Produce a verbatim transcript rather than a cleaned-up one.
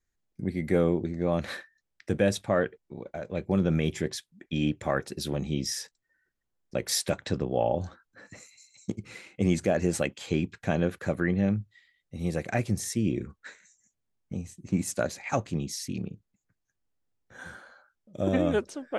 we could go, we could go on. The best part, like one of the Matrix E parts, is when he's like stuck to the wall and he's got his like cape kind of covering him. And he's like, I can see you. He, he starts, how can you see me? Uh, That's so